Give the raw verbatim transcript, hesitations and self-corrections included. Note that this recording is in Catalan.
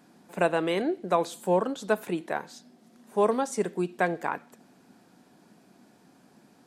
Fredament dels forns de frites. Forma circuit tancat.